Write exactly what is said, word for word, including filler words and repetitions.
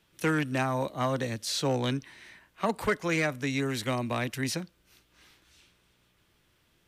third now out at Solon. How quickly have the years gone by, Teresa?